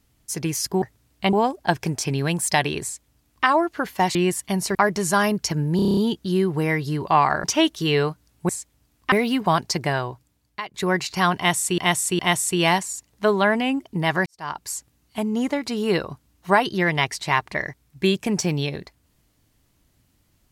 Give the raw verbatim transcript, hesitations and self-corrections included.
City School and School of Continuing Studies. Our professions and are designed to meet you where you are, take you where you want to go. At Georgetown S C S C S C S, the learning never stops, and neither do you. Write your next chapter. Be continued.